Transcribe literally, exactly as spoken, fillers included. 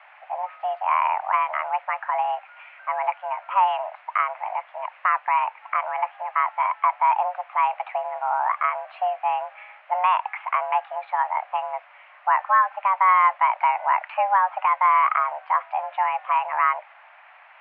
studio when I'm with my colleagues and we're looking at paints and we're looking at fabrics and we're looking about the, at the interplay between them all and choosing the mix and making sure that things work well together but don't work too well together and just enjoy playing around.